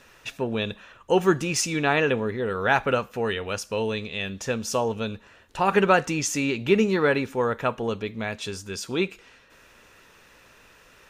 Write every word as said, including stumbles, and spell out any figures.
win over D C United, and we're here to wrap it up for you. Wes Bowling and Tim Sullivan talking about D C, getting you ready for a couple of big matches this week.